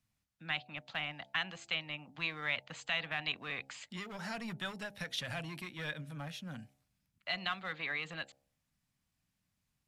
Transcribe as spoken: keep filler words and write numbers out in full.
making a plan, understanding where we're at, the state of our networks. Yeah, well, how do you build that picture? How do you get your information in? A number of areas, and it's